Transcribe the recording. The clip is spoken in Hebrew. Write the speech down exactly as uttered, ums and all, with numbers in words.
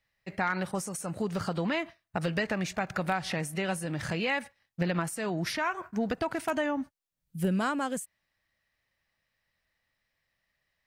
טען לחוסר סמכות וכדומה, אבל בית המשפט קבע שההסדר הזה מחייב, ולמעשה הוא אושר, והוא בתוקף עד היום. ומה אמר